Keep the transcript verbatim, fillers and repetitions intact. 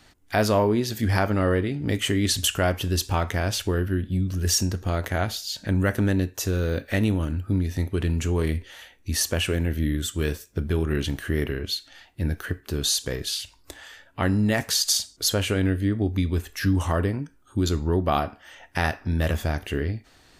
As always, if you haven't already, make sure you subscribe to this podcast wherever you listen to podcasts and recommend it to anyone whom you think would enjoy these special interviews with the builders and creators in the crypto space. Our next special interview will be with Drew Harding, who is a robot at MetaFactory.